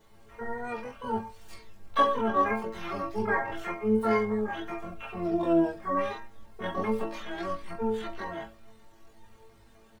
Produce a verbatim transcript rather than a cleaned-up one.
ก็คือก็คือมันเป็นวันสุดท้ายที่บอกนะครับว่าเมื่อไหร่ก็จะคืนเลยเพราะว่ามันเป็นวันสุดท้ายครับค่ะ